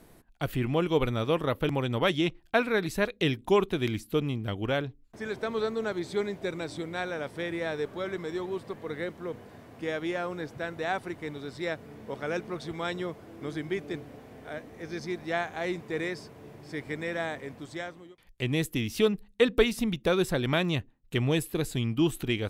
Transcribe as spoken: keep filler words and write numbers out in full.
afirmó el gobernador Rafael Moreno Valle al realizar el corte del listón inaugural. Sí, le estamos dando una visión internacional a la Feria de Puebla y me dio gusto, por ejemplo, que había un stand de África y nos decía, ojalá el próximo año nos inviten. Es decir, ya hay interés, se genera entusiasmo. En esta edición, el país invitado es Alemania, que muestra su industria y gastronomía.